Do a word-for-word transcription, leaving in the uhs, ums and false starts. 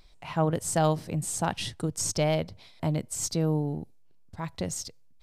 held itself in such good stead and it's still practiced